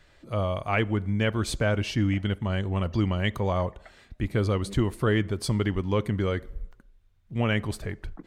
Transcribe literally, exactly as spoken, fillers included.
Uh, I would never spat a shoe, even if my when I blew my ankle out, because I was too afraid that somebody would look and be like, one ankle's taped.